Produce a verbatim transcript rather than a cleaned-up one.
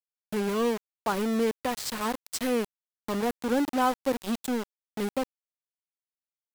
यौ, पानि में एकटा शार्क छै, हमरा तुरंत नाव पर घीचू, नहीं तऽ